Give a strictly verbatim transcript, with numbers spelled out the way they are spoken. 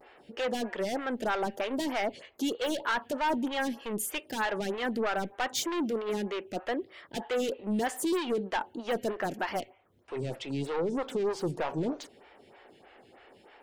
ਦਾ ਗ੍ਰਹਿ ਮੰਤਰਾਲਾ ਕਹਿੰਦਾ ਹੈ ਕਿ ਇਹ ਅੱਤਵਾਦ ਦੀਆਂ ਹਿੰਸਕ ਕਾਰਵਾਈਆਂ ਦੁਆਰਾ ਪੱਛਮੀ ਦੁਨੀਆ ਦੇ ਪਤਨ ਅਤੇ ਨਸਲੀ ਯੁੱਧ ਦਾ ਯਤਨ ਕਰਦਾ ਹੈ। We have to use all the tools of government